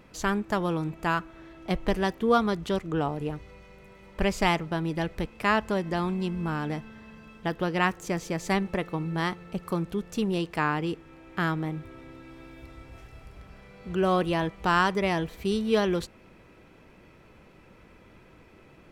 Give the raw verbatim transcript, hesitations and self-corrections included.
santa volontà e per la tua maggior gloria. Preservami dal peccato e da ogni male. La tua grazia sia sempre con me e con tutti i miei cari. Amen. Gloria al Padre, al Figlio e allo Spirito